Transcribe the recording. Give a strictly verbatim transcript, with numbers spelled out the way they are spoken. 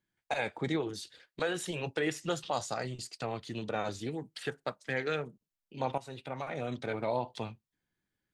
É, curioso. Mas assim, o preço das passagens que estão aqui no Brasil, você pa- pega uma passagem para Miami, para Europa.